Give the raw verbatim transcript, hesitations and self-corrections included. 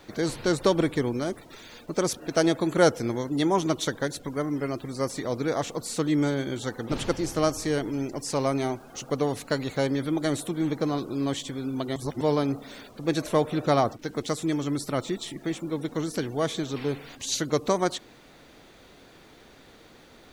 I to jest, to jest dobry kierunek. No teraz pytanie o konkrety, no bo nie można czekać z programem renaturyzacji Odry, aż odsolimy rzekę. Na przykład instalacje odsalania, przykładowo w K G H M-ie, wymagają studium wykonalności, wymagają zezwoleń. To będzie trwało kilka lat. Tego czasu nie możemy stracić i powinniśmy go wykorzystać właśnie, żeby przygotować